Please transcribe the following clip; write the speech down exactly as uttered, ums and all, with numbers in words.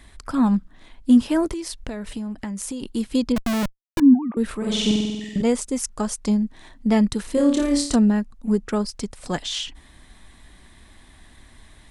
Come, inhale this perfume and see if it is more refreshing, less disgusting than to fill your stomach with roasted flesh.